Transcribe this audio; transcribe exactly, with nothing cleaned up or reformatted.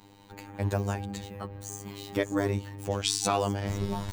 and delight. Get ready for Salome.